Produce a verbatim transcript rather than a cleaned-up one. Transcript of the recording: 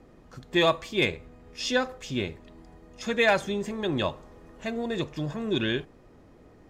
극대화 피해, 취약 피해, 최대 하수인 생명력, 행운의 적중 확률을